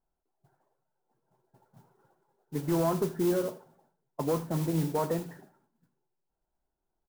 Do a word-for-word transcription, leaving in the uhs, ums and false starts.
Did you want to hear about something important?